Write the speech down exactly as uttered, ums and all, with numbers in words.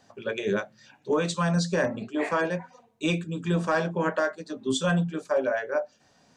लगेगा। तो OH minus क्या है, न्यूक्लियोफाइल है। एक न्यूक्लियोफाइल को हटा के जब दूसरा न्यूक्लियोफाइल आएगा